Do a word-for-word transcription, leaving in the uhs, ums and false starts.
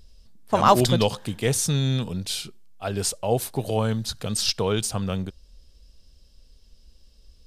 vom wir haben Auftritt. Oben noch gegessen und alles aufgeräumt, ganz stolz, haben dann